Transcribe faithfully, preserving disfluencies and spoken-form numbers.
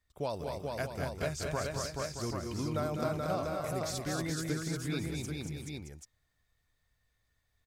Quality, Quality at the best price. price. Go to Blue Nile dot com and experience the convenience.